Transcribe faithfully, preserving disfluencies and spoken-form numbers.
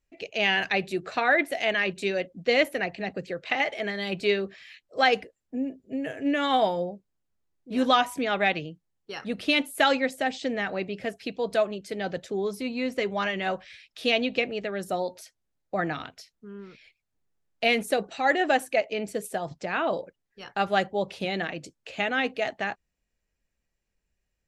and I do cards and I do it this and I connect with your pet. And then I do like, n- no, yeah. you lost me already. Yeah. You can't sell your session that way because people don't need to know the tools you use. They want to know, can you get me the result or not? Mm. And so part of us get into self-doubt yeah. of like, well, can I, can I get that